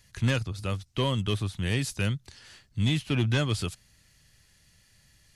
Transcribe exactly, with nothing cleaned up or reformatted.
knechtos, da ton dosos mir estem, nicht zu dem was